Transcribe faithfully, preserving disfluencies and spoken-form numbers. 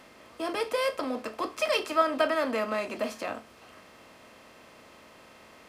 やめてと思って、こっちが一番ダメなんだよ眉毛出しちゃう。